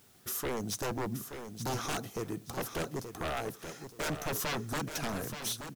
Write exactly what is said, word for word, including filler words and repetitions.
friends. They will be hot-headed, puffed up with pride, and prefer good times